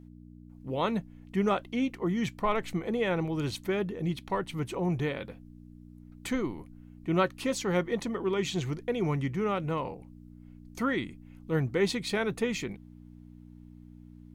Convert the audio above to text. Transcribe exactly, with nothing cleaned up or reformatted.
one. Do not eat or use products from any animal that is fed and eats parts of its own dead. two. Do not kiss or have intimate relations with anyone you do not know. three. Learn basic sanitation.